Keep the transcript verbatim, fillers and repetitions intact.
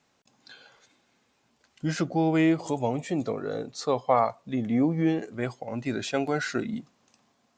于是郭威和王峻等人策划立刘赟为皇帝的相关事宜。